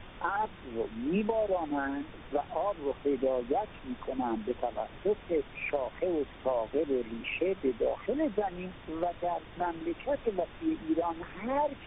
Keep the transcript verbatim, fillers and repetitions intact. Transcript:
ابر رو میبارانند و آب رو هدایت میکنند به توسط شاخه و ساقه و ریشه به داخل زمین و در مملکت وسیع ایران هر